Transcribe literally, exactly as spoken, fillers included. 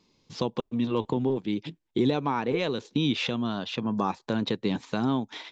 só para me locomover. Ele é amarelo, assim, chama, chama bastante atenção.